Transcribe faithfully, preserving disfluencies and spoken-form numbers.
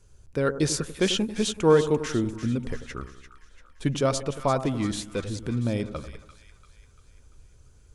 There is sufficient historical truth in the picture to justify the use that has been made of it.